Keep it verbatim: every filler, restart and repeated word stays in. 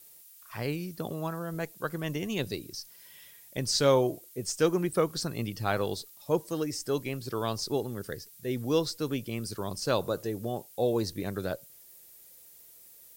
I don't want to re- recommend any of these. And so it's still going to be focused on indie titles. Hopefully still games that are on sale. Well, let me rephrase. They will still be games that are on sale, but they won't always be under that